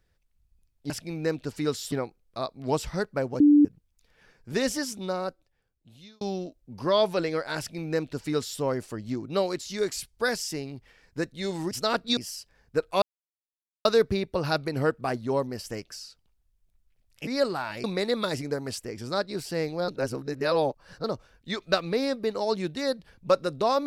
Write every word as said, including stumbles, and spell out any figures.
asking them to feel, you know, uh, was hurt by what you did. This is not you groveling or asking them to feel sorry for you. No, it's you expressing that you, it's not you, that other people have been hurt by your mistakes. Realize minimizing their mistakes. It's not you saying, well, that's what they did all. No, no. You, that may have been all you did, but the dominant